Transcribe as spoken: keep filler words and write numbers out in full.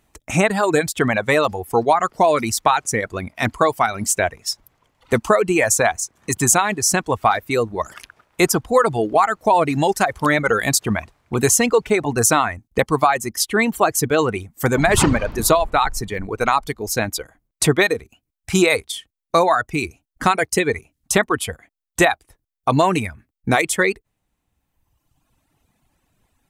handheld instrument available for water quality spot sampling and profiling studies. The Pro D S S is designed to simplify field work. It's a portable water quality multi-parameter instrument with a single cable design that provides extreme flexibility for the measurement of dissolved oxygen with an optical sensor, turbidity, pH, O R P, conductivity, temperature, depth, ammonium, nitrate,